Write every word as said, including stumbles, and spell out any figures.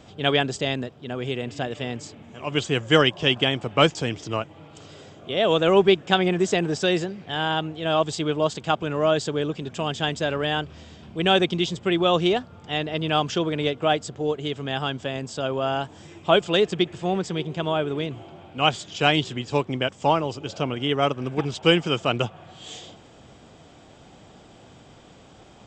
you know, we understand that, you know, we're here to entertain the fans. And obviously a very key game for both teams tonight. Yeah, well, they're all big coming into this end of the season. Um, you know, obviously we've lost a couple in a row, so we're looking to try and change that around. We know the conditions pretty well here, and, and you know, I'm sure we're going to get great support here from our home fans. So uh, hopefully it's a big performance and we can come away with a win. Nice change to be talking about finals at this time of the year rather than the wooden spoon for the Thunder.